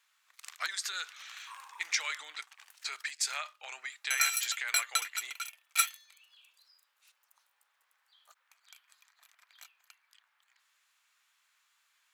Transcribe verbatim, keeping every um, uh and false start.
I used to enjoy going to, to Pizza Hut on a weekday and just getting like all you can eat.